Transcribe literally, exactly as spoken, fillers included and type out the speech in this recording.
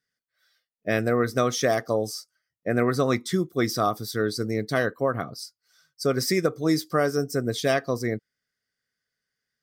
and there was no shackles, and there was only two police officers in the entire courthouse. So to see the police presence and the shackles, the